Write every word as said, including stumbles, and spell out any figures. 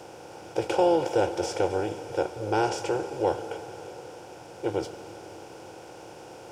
They called that discovery the master work. It was